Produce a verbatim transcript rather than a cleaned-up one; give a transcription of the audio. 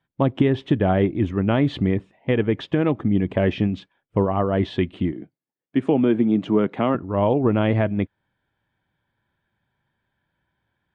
My guest today is Renee Smith, Head of External Communications for R A C Q. Before moving into her current role, Renee had an